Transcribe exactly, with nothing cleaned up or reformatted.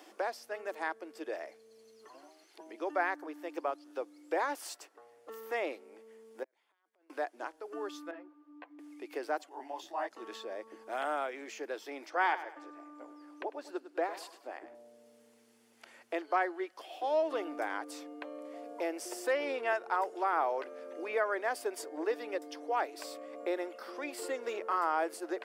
best thing that happened today. We go back and we think about the best thing that happened, that not the worst thing, because that's what we're most likely to say. Ah, oh, you should have seen traffic today. But what was the best thing? And by recalling that and saying it out loud, we are in essence living it twice and increasing the odds that